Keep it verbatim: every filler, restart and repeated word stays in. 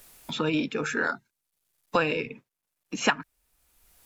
所以就是会想